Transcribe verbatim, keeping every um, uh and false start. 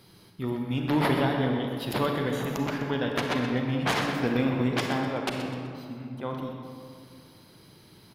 有民族学家认为，起初这个习俗是为了提醒人民生死轮回三恶平行交替。